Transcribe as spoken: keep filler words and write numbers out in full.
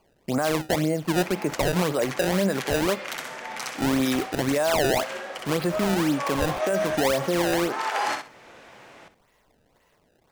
Una vez también, fíjate que estábamos ahí también en el pueblo y había, no sé si conozcas o si hace